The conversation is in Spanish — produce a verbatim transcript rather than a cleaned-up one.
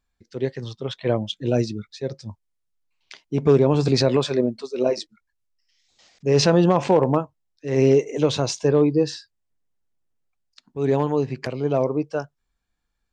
trayectoria que nosotros queramos, el iceberg, ¿cierto? Y podríamos utilizar los elementos del iceberg. De esa misma forma, eh, los asteroides, podríamos modificarle la órbita